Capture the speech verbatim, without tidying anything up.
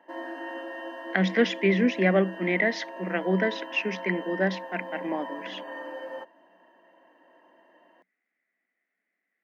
Als dos pisos hi ha balconeres corregudes sostingudes per permòdols.